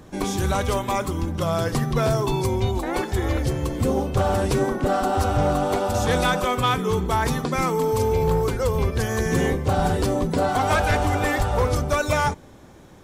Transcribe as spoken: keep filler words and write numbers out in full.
ṣe lájọ máa lù gbà ìpẹ́ òye. Yorùbá Yorùbá. ṣe lájọ máa lù gbà ìpẹ́ òye. Yorùbá Yorùbá. ọmọ tẹ́jú ní olùtọ́lá.